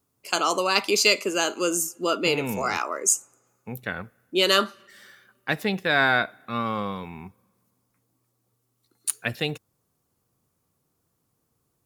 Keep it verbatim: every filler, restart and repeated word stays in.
cut all the wacky shit because that was what made mm. it four hours. Okay. You know? I think that, um, I think